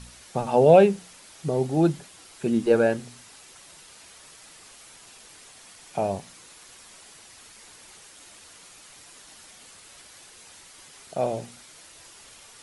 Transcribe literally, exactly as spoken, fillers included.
في هاواي، موجود في اليابان. اه. اه.